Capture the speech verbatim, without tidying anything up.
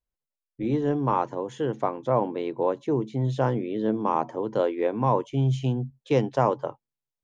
渔人码头是仿照美国旧金山渔人码头的原貌精心建造的。